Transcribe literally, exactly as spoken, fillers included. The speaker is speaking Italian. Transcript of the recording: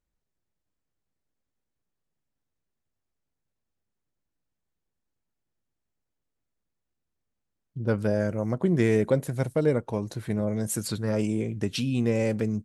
Davvero? Ma quindi quante farfalle hai raccolto finora? Nel senso ne hai decine,